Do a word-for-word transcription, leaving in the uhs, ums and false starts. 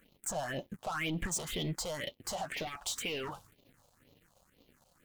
it's a fine position to, to have dropped to.